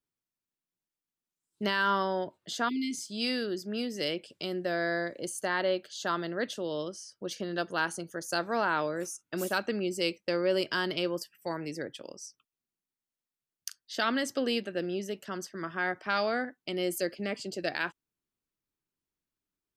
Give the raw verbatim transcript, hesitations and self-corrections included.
Now, shamanists use music in their ecstatic shaman rituals, which can end up lasting for several hours, and without the music, they're really unable to perform these rituals. Shamanists believe that the music comes from a higher power and is their connection to their afterlife.